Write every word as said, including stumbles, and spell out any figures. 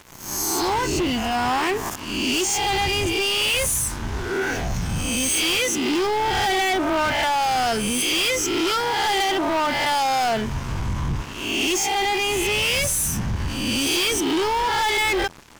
So children, which color is this? This is blue color bottle. This is blue color bottle. Which color is this? This is blue color